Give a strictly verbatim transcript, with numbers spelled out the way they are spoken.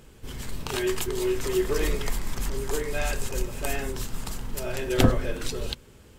You know, you, when, when you bring when you bring that and the fans uh, into Arrowhead, it's a